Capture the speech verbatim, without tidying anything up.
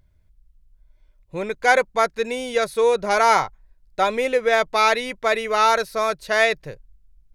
हुनकर पत्नी यशोधरा तमिल व्यापारी परिवारसँ छथि।